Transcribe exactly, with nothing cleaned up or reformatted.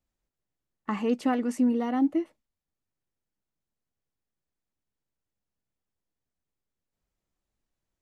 ¿Has hecho algo similar antes?